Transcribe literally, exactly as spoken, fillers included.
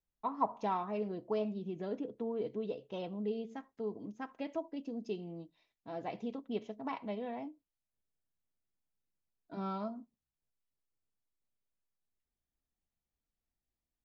có học trò hay là người quen gì thì giới thiệu tôi để tôi dạy kèm luôn đi, sắp tôi cũng sắp kết thúc cái chương trình ờ, dạy thi tốt nghiệp cho các bạn đấy rồi đấy. Ờ,